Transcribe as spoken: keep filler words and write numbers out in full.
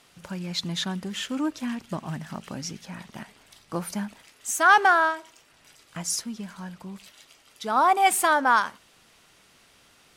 پایش نشاند و شروع کرد با آنها بازی کردن. گفتم سمر. از توی حال گفت جان سمر.